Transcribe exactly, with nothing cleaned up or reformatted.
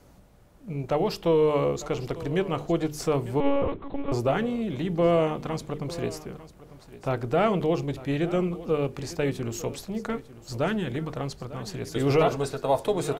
того, что, скажем так, предмет находится в каком-то здании, либо транспортном средстве. Тогда он должен быть передан э, представителю собственника здания, либо транспортного средства. И уже, может быть, если это в автобусе, то